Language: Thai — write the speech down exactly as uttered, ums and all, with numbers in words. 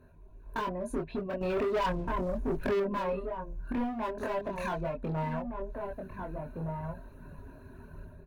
อ่านหนังสือพิมพ์วันนี้หรือยังอ่านหนังสือรู้ไหมเรื่องนั้นกลายเป็นข่าวใหญ่ไปแล้วนั้นกลายเป็นข่าวใหญ่ไปแล้ว